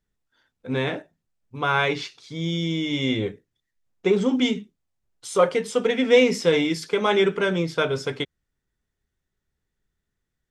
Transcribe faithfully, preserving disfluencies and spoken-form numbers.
né? Mas que tem zumbi. Só que é de sobrevivência, e isso que é maneiro pra mim, sabe? Essa